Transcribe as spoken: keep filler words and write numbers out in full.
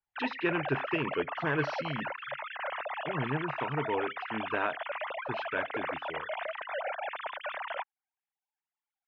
just get them to think, like plant a seed. Oh, I never thought about it through that perspective before.